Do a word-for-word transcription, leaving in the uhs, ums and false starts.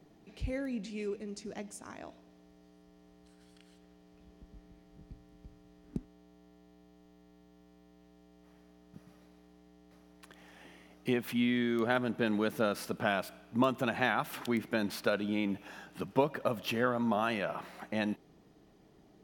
carried you into exile. If you haven't been with us the past month and a half, we've been studying the book of Jeremiah. And